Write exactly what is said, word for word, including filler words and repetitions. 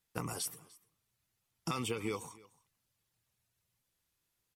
demezdim. Ancaq yox.